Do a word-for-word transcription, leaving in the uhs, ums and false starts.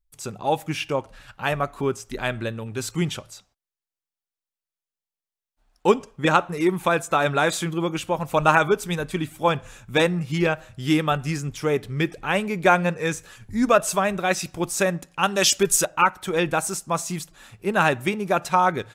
fünfzehn aufgestockt. Einmal kurz die Einblendung des Screenshots. Und wir hatten ebenfalls da im Livestream drüber gesprochen, von daher würde es mich natürlich freuen, wenn hier jemand diesen Trade mit eingegangen ist. Über zweiunddreißig Prozent an der Spitze aktuell, das ist massivst innerhalb weniger Tage.